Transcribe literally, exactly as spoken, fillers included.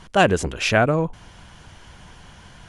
That isn't a shadow.